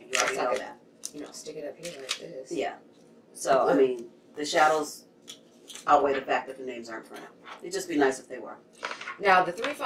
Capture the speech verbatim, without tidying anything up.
That's not gonna, you know, stick it up here like this. Yeah. So, I mean, the shadows outweigh the fact that the names aren't printed. It'd just be nice if they were. Now, the three